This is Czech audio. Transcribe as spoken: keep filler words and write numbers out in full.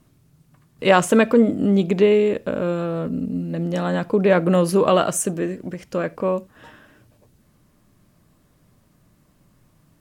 Já jsem jako nikdy uh, neměla nějakou diagnózu, ale asi by, bych to jako